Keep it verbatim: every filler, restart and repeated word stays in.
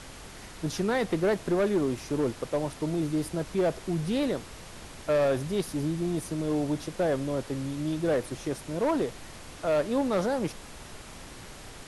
начинает играть превалирующую роль, потому что мы здесь на пи от у делим, э, здесь из единицы мы его вычитаем, но это не, не играет существенной роли, э, и умножаем еще